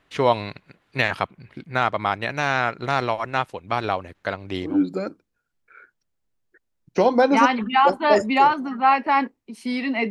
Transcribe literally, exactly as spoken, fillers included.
ช่วงเนี่ยครับหน้าประมาณเนี้ยหน้าหน้าร้อนหน้าฝนบ้านเราเนี่ยกำลังดีO yüzden şu an ben de zaten Yani biraz da biraz da zaten şiirin